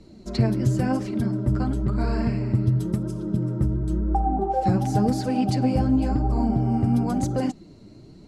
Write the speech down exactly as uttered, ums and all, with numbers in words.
Tell yourself you're not gonna cry. Felt so sweet to be on your own once blessed.